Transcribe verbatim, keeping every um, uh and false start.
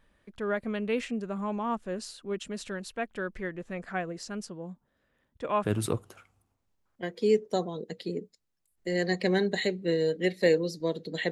A recommendation to the Home Office, which Mister Inspector appeared to think highly sensible, to offer فيروز أكتر. أكيد طبعا أكيد. أنا كمان بحب غير فيروز برضو بحب